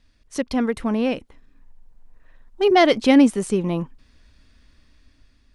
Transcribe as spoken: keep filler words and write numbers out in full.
September twenty-eighth. We met at Jenny's this evening.